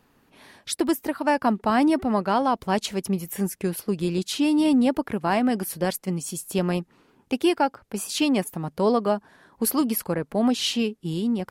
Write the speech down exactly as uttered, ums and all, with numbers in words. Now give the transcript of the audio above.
чтобы страховая компания помогала оплачивать медицинские услуги и лечение, не покрываемые государственной системой, такие как посещение стоматолога, услуги скорой помощи и некоторые